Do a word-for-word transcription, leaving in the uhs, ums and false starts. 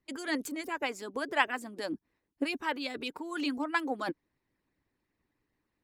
बे गोरोन्थिनि थाखाय जोबोद रागा जोंदों! रेफारिया बेखौ लिंहरनांगौमोन!